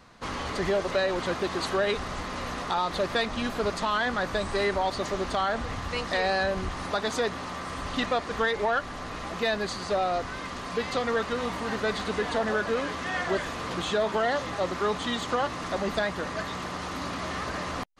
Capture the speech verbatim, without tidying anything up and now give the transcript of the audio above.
to heal the bay, which I think is great. Um, so I thank you for the time. I thank Dave also for the time. Thank you. And like I said, keep up the great work. Again, this is uh, Big Tony Ragu, Food Adventures of Big Tony Ragu, with Michelle Grant of the Grilled Cheese Truck, and we thank her.